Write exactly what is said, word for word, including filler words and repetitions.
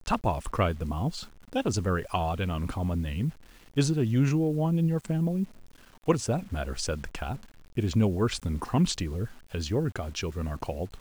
"Tupoff!" cried the Mouse. "That is a very odd and uncommon name. Is it a usual one in your family?" "What does that matter?" said the Cat. "It is no worse than Crumb Stealer, as your godchildren are called."